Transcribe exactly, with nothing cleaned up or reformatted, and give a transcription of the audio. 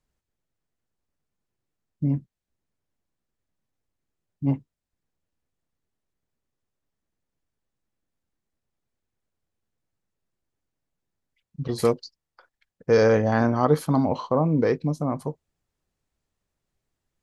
مم. مم. بالظبط. آه، يعني أنا عارف، أنا مؤخرا بقيت مثلا أفكر